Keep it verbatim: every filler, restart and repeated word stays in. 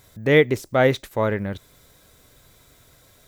They despised foreigners.